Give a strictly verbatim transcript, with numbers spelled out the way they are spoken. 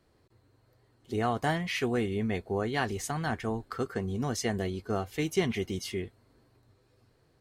里奥丹是位于美国亚利桑那州可可尼诺县的一个非建制地区。